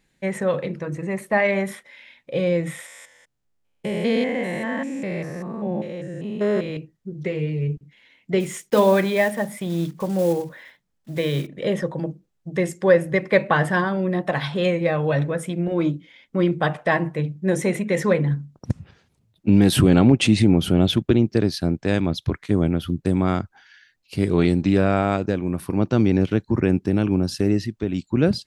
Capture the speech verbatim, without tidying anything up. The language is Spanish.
Eso, entonces esta es, es eh, como de, de, de historias así como de eso, como después de que pasa una tragedia o algo así muy, muy impactante. No sé si te suena. Me suena muchísimo, suena súper interesante además porque, bueno, es un tema que hoy en día de alguna forma también es recurrente en algunas series y películas